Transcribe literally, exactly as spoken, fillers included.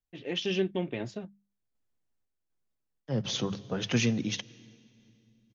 Esta gente não pensa? É absurdo, pá. Isto hoje em dia, isto